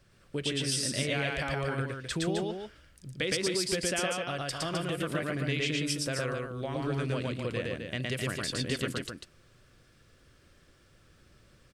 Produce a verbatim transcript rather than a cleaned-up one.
which is an A I-powered tool. Basically spits out a ton of different recommendations that are longer than what you put in, and different, and different.